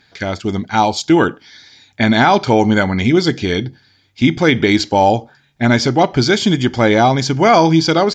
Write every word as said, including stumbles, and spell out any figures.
podcast with him, Al Stewart. And Al told me that when he was a kid, he played baseball. And I said, what position did you play, Al? And he said, well, he said, I was